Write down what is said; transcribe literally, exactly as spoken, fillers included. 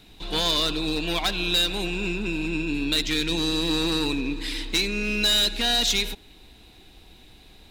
قالوا معلم مجنون إنا كاشف